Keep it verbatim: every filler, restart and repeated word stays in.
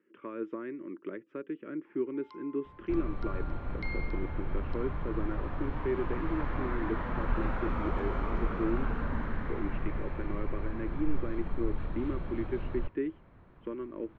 neutral sein und gleichzeitig ein führendes Industrieland bleiben. Das hat Bundeskanzler Scholz bei seiner Eröffnungsrede der internationalen Luftfahrtmesse I L A betont. Der Umstieg auf erneuerbare Energien sei nicht nur klimapolitisch wichtig, sondern auch